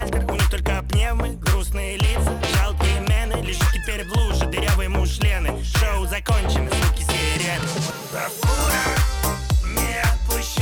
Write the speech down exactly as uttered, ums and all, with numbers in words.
У них только пневмы, грустные лица, жалкие мены, лишь теперь в луже дырявые мушлены. Шоу закончено, звуки сирены. Бравура, не отпущу.